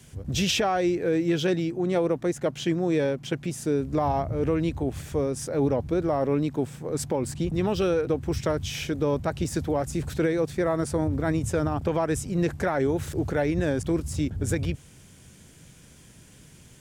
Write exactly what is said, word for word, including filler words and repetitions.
Dzisiaj, jeżeli Unia Europejska przyjmuje przepisy dla rolników z Europy, dla rolników z Polski, nie może dopuszczać do takiej sytuacji, w której otwierane są granice na towary z innych krajów, z Ukrainy, z Turcji, z Egiptu.